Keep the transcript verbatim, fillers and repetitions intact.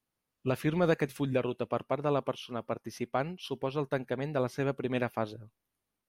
La firma d'aquest full de ruta per part de la persona participant suposa el tancament de la seva primera fase.